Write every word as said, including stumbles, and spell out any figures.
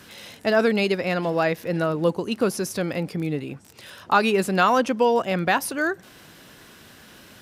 and other native animal life in the local ecosystem and community. Augie is a knowledgeable ambassador